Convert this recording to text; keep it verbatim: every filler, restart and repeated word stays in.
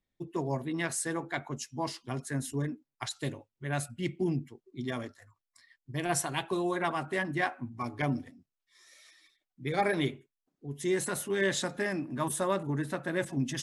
puntu gordina zero koma bost galtzen zuen astero, beraz bi puntu hilabetero. Beraz, alako egoera batean ja bagaunden. Bigarrenik, utzi ezazue esaten gauza bat guretzat ere funtsezkoa